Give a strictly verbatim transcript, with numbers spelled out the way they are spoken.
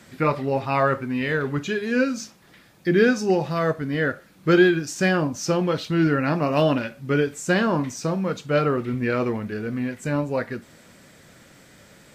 you felt a little higher up in the air, which it is. It is a little higher up in the air, but it sounds so much smoother, and I'm not on it, but it sounds so much better than the other one did. I mean, it sounds like it's